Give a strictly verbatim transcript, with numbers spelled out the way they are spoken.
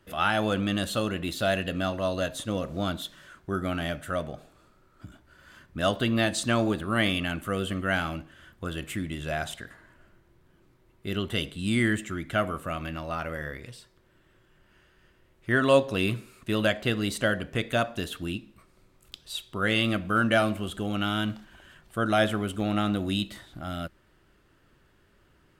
If Iowa and Minnesota decided to melt all that snow at once, we're going to have trouble. Melting that snow with rain on frozen ground was a true disaster. It'll take years to recover from in a lot of areas. Here locally, field activity started to pick up this week. Spraying of burn downs was going on. Fertilizer was going on the wheat. Uh,